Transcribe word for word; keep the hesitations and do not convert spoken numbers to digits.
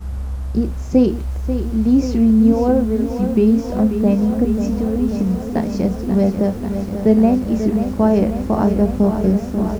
It said lease renewal will be based on planning considerations such as whether the land is required for other purposes.